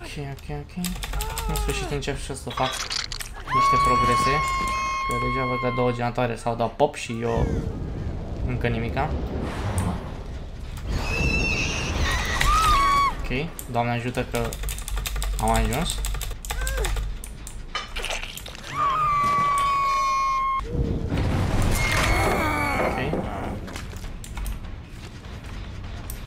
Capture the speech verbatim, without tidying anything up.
Ok, ok, ok. În sfârșit încep și să fac niște progrese. Că deja văd că două generatoare s-au dat pop și eu încă nimica. Ok, Doamne ajută că am ajuns. Ok.